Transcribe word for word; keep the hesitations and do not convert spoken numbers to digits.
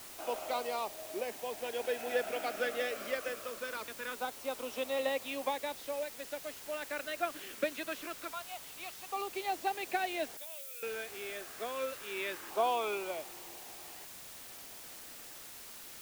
spotkania. Lech Poznań obejmuje prowadzenie jeden do zera. Teraz akcja drużyny Legii. Uwaga, Wszołek, wysokość pola karnego. Będzie dośrodkowanie. Jeszcze to Lukinias zamyka i jest gol. I jest gol. I jest gol.